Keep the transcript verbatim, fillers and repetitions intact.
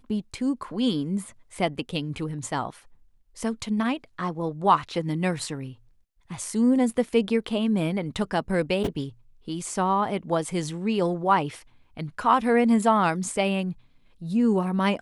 be two queens," said the king to himself. "So tonight I will watch in the nursery." As soon as the figure came in and took up her baby, he saw it was his real wife, and caught her in his arms, saying, "You are my